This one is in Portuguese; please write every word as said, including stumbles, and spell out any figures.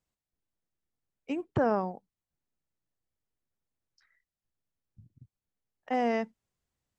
Então, é.